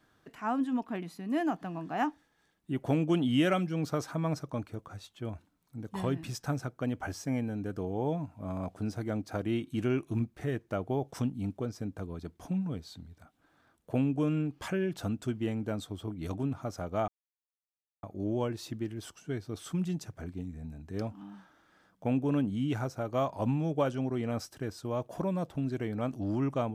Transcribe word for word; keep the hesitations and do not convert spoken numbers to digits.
다음 주목할 뉴스는 어떤 건가요? 이 공군 이해람 중사 사망 사건 기억하시죠? 근데 거의 네. 비슷한 사건이 발생했는데도 어, 군사경찰이 이를 은폐했다고 군인권센터가 어제 폭로했습니다. 공군 팔 전투비행단 소속 여군 하사가 오월 십일일 숙소에서 숨진 채 발견이 됐는데요. 아. 공군은 이 하사가 업무 과중으로 인한 스트레스와 코로나 통제로 인한 우울감으로